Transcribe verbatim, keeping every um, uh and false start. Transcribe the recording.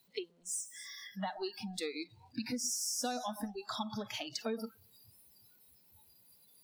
things that we can do, because so often we complicate, over